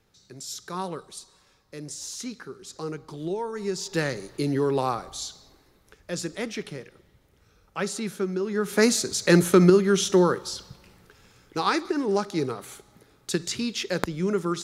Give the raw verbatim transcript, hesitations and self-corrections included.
and scholars and seekers on a glorious day in your lives. As an educator, I see familiar faces and familiar stories. Now, I've been lucky enough to teach at the University